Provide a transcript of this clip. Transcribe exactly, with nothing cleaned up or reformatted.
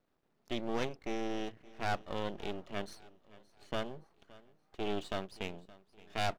ទីមួយគឺ have an intention to do something have